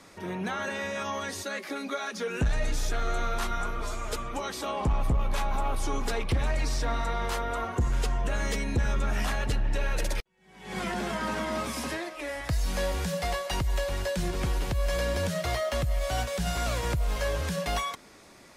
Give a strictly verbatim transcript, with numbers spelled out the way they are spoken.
And now they always say congratulations. Worked so hard, forgot how to vacation. They ain't never had the dedication.